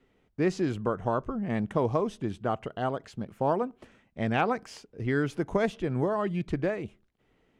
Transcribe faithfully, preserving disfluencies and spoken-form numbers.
This is Bert Harper, and co-host is Doctor Alex McFarland. And Alex, here's the question. Where are you today?